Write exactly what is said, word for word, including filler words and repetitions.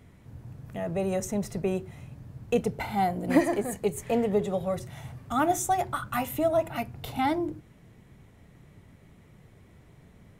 Uh, video seems to be, it depends, and it's, it's, it's individual horse. Honestly, I, I feel like I can